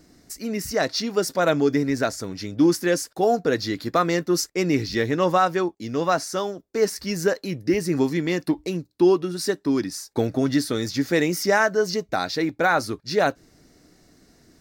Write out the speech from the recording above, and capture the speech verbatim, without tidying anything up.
Iniciativas para a modernização de indústrias, compra de equipamentos, energia renovável, inovação, pesquisa e desenvolvimento em todos os setores, com condições diferenciadas de taxa e prazo de até